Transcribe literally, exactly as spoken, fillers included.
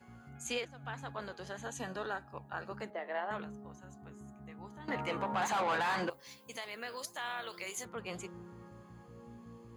Sí, eso pasa cuando tú estás haciendo la, algo que te agrada o las cosas pues que te gustan, el tiempo pasa volando. Y también me gusta lo que dice porque en sí